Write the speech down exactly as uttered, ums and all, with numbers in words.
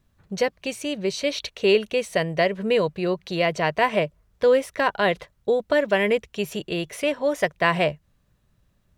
जब किसी विशिष्ट खेल के संदर्भ में उपयोग किया जाता है तो इसका अर्थ ऊपर वर्णित किसी एक से हो सकता है।